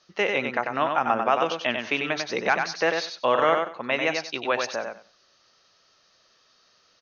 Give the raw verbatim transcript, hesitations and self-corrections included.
encarnó a malvados en filmes de gángsters, horror, comedias y western.